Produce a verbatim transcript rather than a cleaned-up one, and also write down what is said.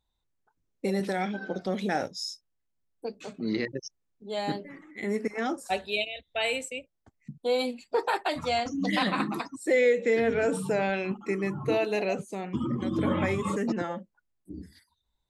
Tiene trabajo por todos lados. Yes. Yeah. Anything else? Aquí en el país, sí. Yes. Sí, tiene razón. Tiene toda la razón. En otros países no.